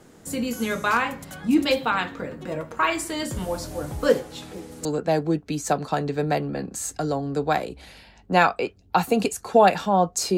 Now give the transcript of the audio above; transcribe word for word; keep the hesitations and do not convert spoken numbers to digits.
cities nearby, you may find better prices, more square footage. That there would be some kind of amendments along the way. Now, it, I think it's quite hard to